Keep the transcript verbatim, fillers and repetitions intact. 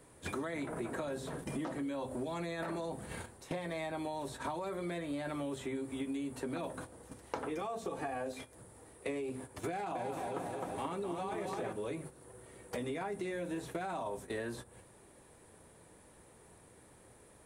It's great because you can milk one animal, ten animals, however many animals you, you need to milk. It also has a valve on the Y assembly, and the idea of this valve is